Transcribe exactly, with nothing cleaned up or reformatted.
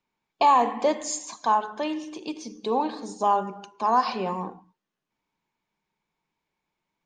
Iɛedda-d s tqerṭilt, iteddu ixeẓẓer deg ṭṭraḥi.